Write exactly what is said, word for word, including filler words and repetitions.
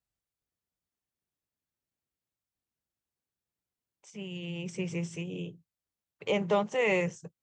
Sí, sí, sí, sí. Entonces,